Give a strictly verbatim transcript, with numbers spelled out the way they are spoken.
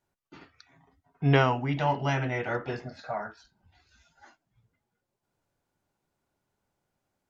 No, we don't laminate our business cards.